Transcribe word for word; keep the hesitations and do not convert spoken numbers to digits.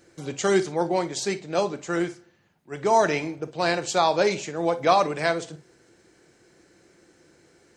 the truth, and we're going to seek to know the truth regarding the plan of salvation, or what God would have us to do.